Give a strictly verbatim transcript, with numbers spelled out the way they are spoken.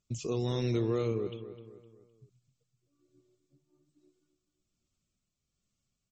along the road.